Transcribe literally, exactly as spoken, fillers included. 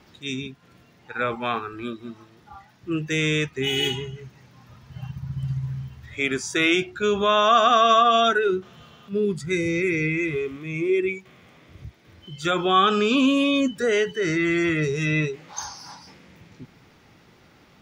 की रवानी दे दे। फिर से एक बार मुझे मेरी जवानी दे दे।